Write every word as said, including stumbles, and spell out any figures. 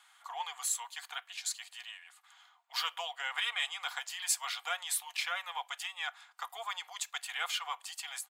кроны высоких тропических деревьев. Уже долгое время они находились в ожидании случайного падения какого-нибудь потерявшего бдительность